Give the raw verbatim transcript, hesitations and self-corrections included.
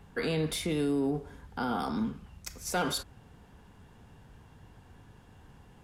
into um, some